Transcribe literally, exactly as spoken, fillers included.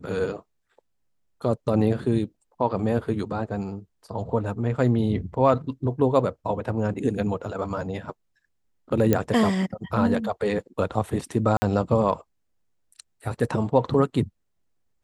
เออก็ตอนนี้ก็คือพ่อกับแม่ก็คืออยู่บ้านกันสองคนครับไม่ค่อยมีเพราะว่าลูกๆก็แบบออกไปทำงานที่อื่นกันหมดอะไรประมาณนี้ครับก็เลยอยากจะอ่กลับอ่าาอยากกลับไปเปิดออฟฟิศที่บ้านแล้วก็อยากจะทำพวกธุรกิจ